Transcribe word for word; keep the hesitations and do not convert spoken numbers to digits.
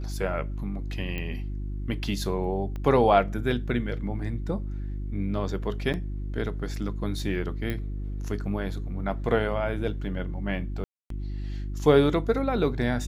O sea, como que me quiso probar desde el primer momento. No sé por qué, pero pues lo considero que fue como eso, como una prueba desde el primer momento. Fue duro, pero la logré así.